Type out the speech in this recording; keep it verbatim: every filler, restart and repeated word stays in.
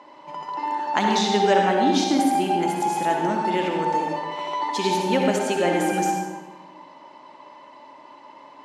Они жили в гармоничной слитности с родной природой. Через нее постигали смысл